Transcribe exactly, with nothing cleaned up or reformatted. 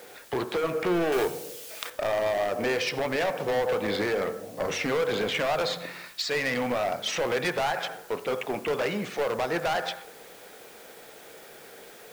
Portanto, ah, neste momento, volto a dizer aos senhores e senhoras, sem nenhuma solenidade, portanto, com toda a informalidade,